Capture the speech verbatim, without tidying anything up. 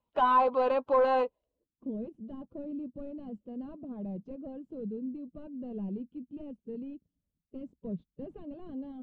काय बरें पळय, खंयच दाखय लिपय नासतना भाड्याचें घर सोदून दिवपाक दलाली कितली आसतली तें स्पश्ट सांगलां हांगा.